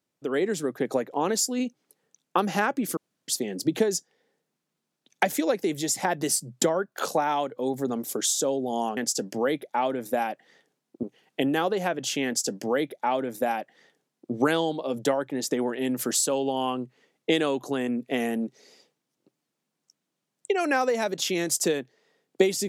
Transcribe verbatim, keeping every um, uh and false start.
the Raiders real quick. Like, honestly, I'm happy for Raiders fans because I feel like they've just had this dark cloud over them for so long, and to break out of that. And now they have a chance to break out of that realm of darkness they were in for so long in Oakland. And, you know, now they have a chance to basically